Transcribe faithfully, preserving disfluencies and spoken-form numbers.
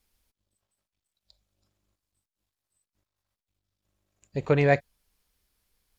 E con i vecchi